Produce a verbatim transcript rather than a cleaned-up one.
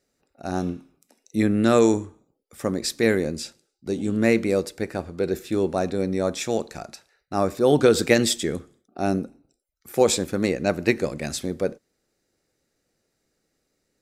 And you know from experience that you may be able to pick up a bit of fuel by doing the odd shortcut. Now, if it all goes against you, and fortunately for me, it never did go against me, but